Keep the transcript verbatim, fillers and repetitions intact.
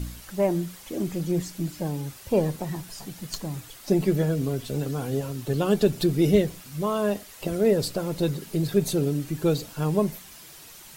them to introduce themselves. Pierre, perhaps we could start. Thank you very much, Anna Maria. I'm delighted to be here. My career started in Switzerland because I want